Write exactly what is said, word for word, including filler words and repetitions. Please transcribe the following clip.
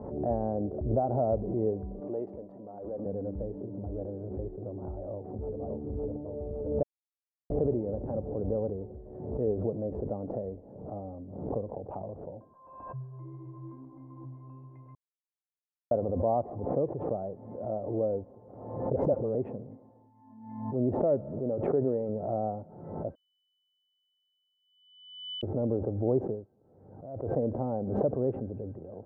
And that hub is laced into my RedNet interfaces. My RedNet interfaces are my I O for my devices. That activity and that kind of portability is what makes the Dante um, protocol powerful. Out of the box with Focusrite uh, was the separation. When you start, you know, triggering uh, numbers of voices at the same time, the separation's a big deal.